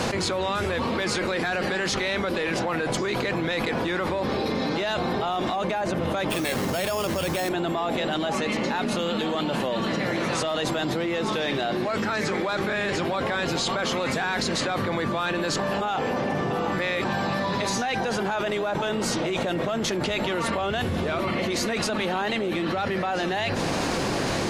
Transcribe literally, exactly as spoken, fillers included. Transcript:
So long, they've basically had a finished game, but they just wanted to tweak it and make it beautiful. Yep, um, our guys are perfectionists. They don't want to put a game in the market unless it's absolutely wonderful. So they spend three years doing that. What kinds of weapons and what kinds of special attacks and stuff can we find in this? Uh, Big. If Snake doesn't have any weapons, he can punch and kick your opponent. Yep. If he sneaks up behind him, he can grab him by the neck.